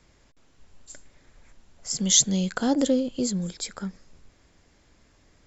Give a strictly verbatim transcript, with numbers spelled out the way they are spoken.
смешные кадры из мультика